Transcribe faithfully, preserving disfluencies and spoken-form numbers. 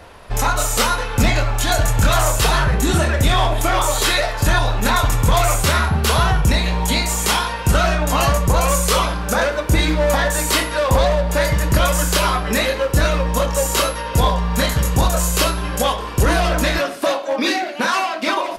Pop a sloppy, nigga, just cut a body. You say you don't feel shit, still now roll a top. But nigga get hot, let it roll, roll, roll. Make the people had to get the whole take the cover top. Nigga, tell them what the fuck you want. Nigga, what the fuck you want. Real niggas fuck with me, now I give a